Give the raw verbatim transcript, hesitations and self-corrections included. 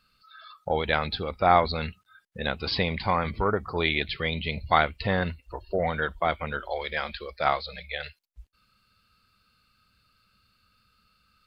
all the way down to one thousand. And at the same time, vertically, it's ranging five ten for four hundred, five hundred, all the way down to one thousand again.